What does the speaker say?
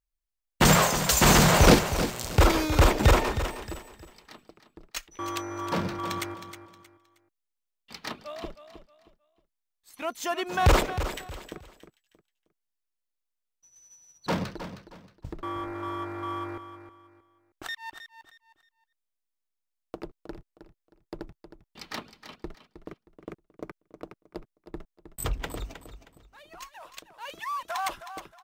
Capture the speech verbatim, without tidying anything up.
Strozzo di merda!